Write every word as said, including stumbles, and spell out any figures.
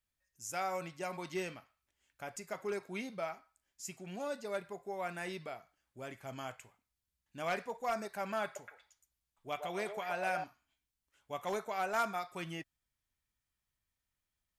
zao ni jambo jema. Katika kule kuiba, siku moja walipokuwa wanaiba walikamatwa, na walipokuwa wamekamatwa wakawekwa alama wakawekwa alama kwenye